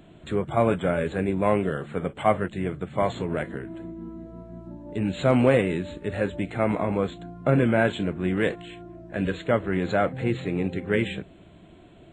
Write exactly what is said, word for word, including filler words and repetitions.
to apologize any longer for the poverty of the fossil record. In some ways, it has become almost unimaginably rich, and discovery is outpacing integration.